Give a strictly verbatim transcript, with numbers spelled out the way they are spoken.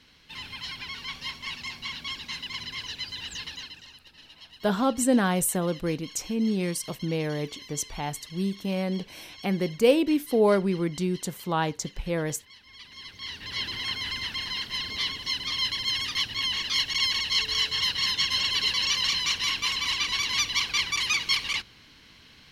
The Hubs and I celebrated ten years of marriage this past weekend, and the day before we were due to fly to Paris.